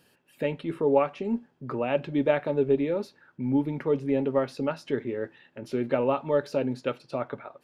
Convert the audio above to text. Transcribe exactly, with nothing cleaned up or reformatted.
Thank you for watching. Glad to be back on the videos, moving towards the end of our semester here, and so we've got a lot more exciting stuff to talk about.